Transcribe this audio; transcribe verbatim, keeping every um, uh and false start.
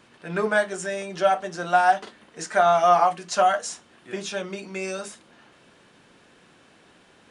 The new magazine dropped in July. It's called uh, Off the Charts, yeah. Featuring Meek Mills.